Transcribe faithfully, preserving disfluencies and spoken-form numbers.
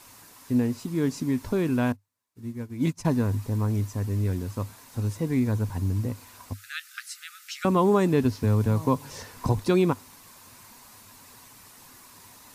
지난 십이월 십일 토요일 날 우리가 그 일 차전, 대망 일 차전이 열려서 저도 새벽에 가서 봤는데 어, 아침에 비가 너무 많이 내렸어요. 그래갖고 어. 걱정이 많